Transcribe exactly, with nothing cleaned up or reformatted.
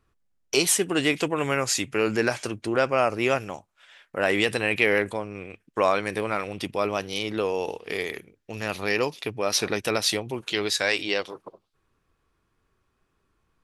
Ese proyecto por lo menos sí, pero el de la estructura para arriba no. Pero ahí voy a tener que ver con, probablemente con algún tipo de albañil o eh, un herrero que pueda hacer la instalación porque quiero que sea de hierro.